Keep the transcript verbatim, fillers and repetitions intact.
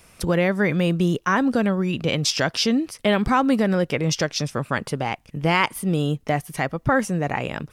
whatever it may be, I'm going to read the instructions and I'm probably going to look at instructions from front to back. That's me. That's the type of person that I am.